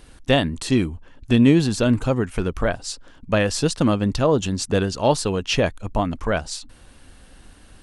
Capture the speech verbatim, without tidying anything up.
Then, too, the news is uncovered for the press by a system of intelligence that is also a check upon the press.